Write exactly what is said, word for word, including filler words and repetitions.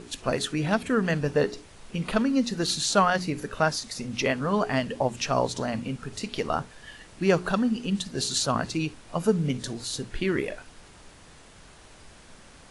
place, we have to remember that in coming into the society of the classics in general, and of Charles Lamb in particular, we are coming into the society of a mental superior.